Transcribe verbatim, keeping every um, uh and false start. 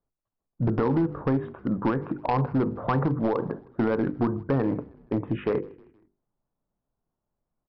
The builder placed the brick onto the plank of wood so that it would bend into shape.